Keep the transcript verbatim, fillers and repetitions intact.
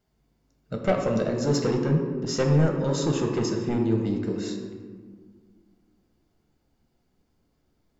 Apart from the exoskeleton, the seminar also showcased a few new vehicles.